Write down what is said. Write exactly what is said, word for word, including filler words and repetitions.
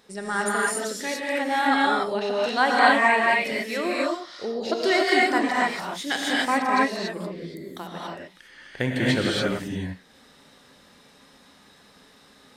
إذا ما عملتوا سبسكرايب للقناة وحطوا لايك على هذا الانترفيو وحطوا لكم تعليقات شنو أكثر بارت عجبكم بالمقابلة. Thank you شباب.